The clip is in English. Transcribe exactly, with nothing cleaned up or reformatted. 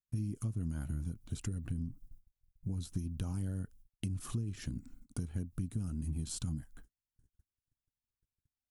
The other matter that disturbed him was the dire inflation that had begun in his stomach.